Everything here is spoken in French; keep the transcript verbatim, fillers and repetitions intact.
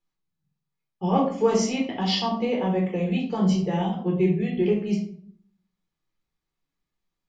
Rock Voisine a chanté avec les huit candidats au début de l'épisode.